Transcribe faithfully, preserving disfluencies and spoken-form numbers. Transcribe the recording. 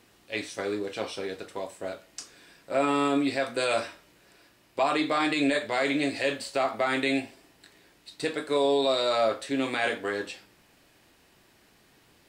Ace Frehley, which I'll show you at the twelfth fret. Um, you have the body binding, neck binding, and headstock binding. Typical uh, two-pneumatic bridge.